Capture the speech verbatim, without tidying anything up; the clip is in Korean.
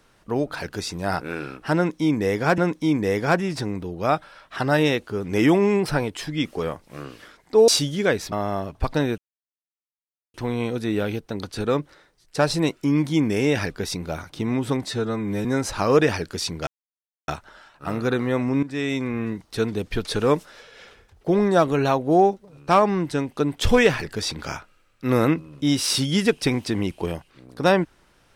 로 갈 것이냐 음. 하는 이 네 가지는 이 네 가지 정도가 하나의 그 내용상의 축이 있고요. 음. 또 시기가 있습니다. 아, 박근혜 대통령이 어제 이야기했던 것처럼 자신의 임기 내에 할 것인가, 김무성처럼 내년 사월에 할 것인가, 안 그러면 문재인 전 대표처럼 공약을 하고 다음 정권 초에 할 것인가는 이 시기적 쟁점이 있고요. 그다음에